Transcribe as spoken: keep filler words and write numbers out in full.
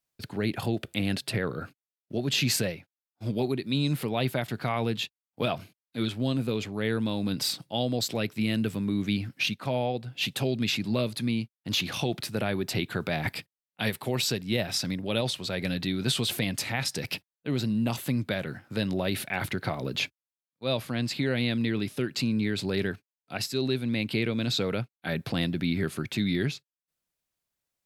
with great hope and terror. What would she say? What would it mean for life after college? Well, it was one of those rare moments, almost like the end of a movie. She called, she told me she loved me, and she hoped that I would take her back. I, of course, said yes. I mean, what else was I going to do? This was fantastic. There was nothing better than life after college. Well, friends, here I am nearly thirteen years later. I still live in Mankato, Minnesota. I had planned to be here for two years.